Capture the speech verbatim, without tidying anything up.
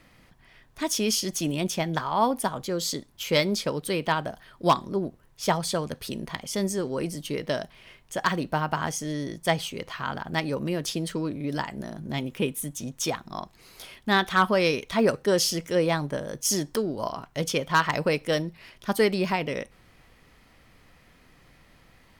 它其实几年前老早就是全球最大的网络销售的平台，甚至我一直觉得这阿里巴巴是在学它啦。那有没有青出于蓝呢？那你可以自己讲哦。那它会，它有各式各样的制度哦，而且它还会跟它最厉害的，